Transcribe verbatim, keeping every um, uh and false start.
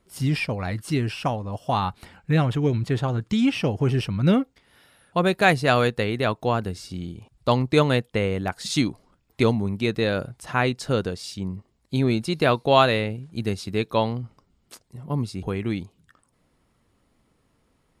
几首来介绍的话，林老师为我们介绍的第一首会是什么呢？我要介绍的第一条歌就是当中的第六首，中文叫做猜测的心。因为这条歌呢，它就是在讲，我不是回蕊。